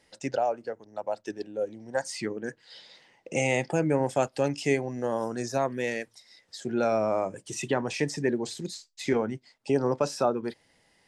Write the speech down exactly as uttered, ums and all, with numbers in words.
idraulica con la parte dell'illuminazione, e poi abbiamo fatto anche un, un esame sulla, che si chiama Scienze delle Costruzioni, che io non l'ho passato perché